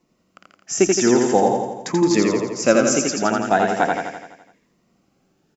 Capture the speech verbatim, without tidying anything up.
six zero four two zero seven six one five five.